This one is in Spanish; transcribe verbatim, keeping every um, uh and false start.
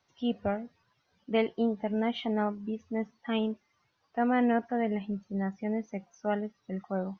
Skipper, del International Business Times, toma nota de las insinuaciones sexuales del juego.